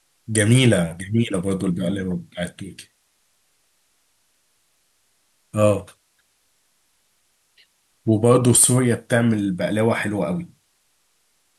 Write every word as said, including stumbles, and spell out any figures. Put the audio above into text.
جميلة جميلة برضو البقلاوة بتاعت تركيا. اه. وبرضو سوريا بتعمل بقلاوة حلوة قوي.